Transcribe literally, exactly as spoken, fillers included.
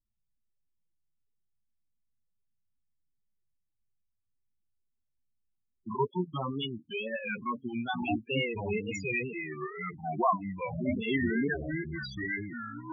Rotundamente, rotundamente, wow.